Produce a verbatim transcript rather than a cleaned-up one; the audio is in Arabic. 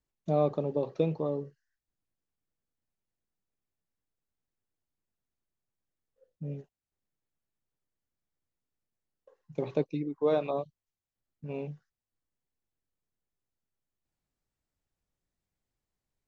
اه كانوا ضاغطينكوا أوي. مم. انت محتاج تجيب اجوان اه. مم.